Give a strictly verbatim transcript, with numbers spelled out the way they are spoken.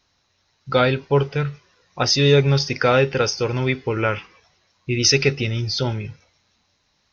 Gail Porter ha sido diagnosticada de trastorno bipolar y dice que tiene insomnio.